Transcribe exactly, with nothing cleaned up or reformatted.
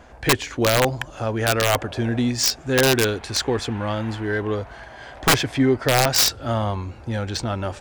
pitched well. Uh, we had our opportunities there to, to score some runs. We were able to push a few across, um, you know, just not enough